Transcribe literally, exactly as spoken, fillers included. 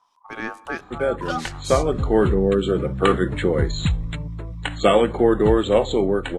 Bedroom. Solid core doors are the perfect choice. Solid core doors also work well